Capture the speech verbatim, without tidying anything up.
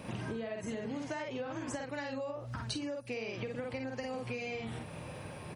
y a ver si les gusta. Y vamos a empezar con algo chido que yo creo que no tengo que